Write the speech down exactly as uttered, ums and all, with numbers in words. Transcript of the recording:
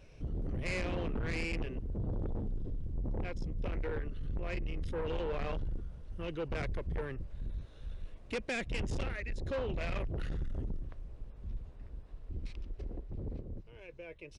hail and rain and had some thunder and lightning for a little while. I'll go back up here and get back inside. It's cold out. Alright, back inside.